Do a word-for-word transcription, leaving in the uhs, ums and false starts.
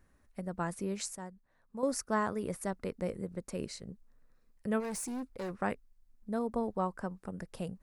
And the vazir's son most gladly accepted the invitation, and received a right noble welcome from the king.